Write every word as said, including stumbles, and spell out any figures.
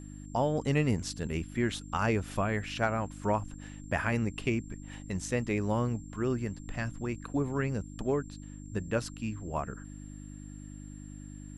All in an instant a fierce eye of fire shot out froth behind the cape and sent a long, brilliant pathway quivering athwart the dusky water.